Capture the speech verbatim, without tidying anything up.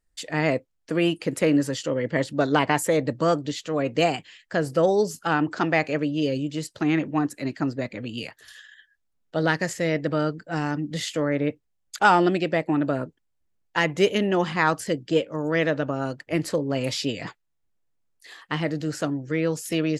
I had three containers of strawberry pears, but like I said, the bug destroyed that because those um, come back every year. You just plant it once and it comes back every year. But like I said, the bug um, destroyed it. Oh, let me get back on the bug. I didn't know how to get rid of the bug until last year. I had to do some real serious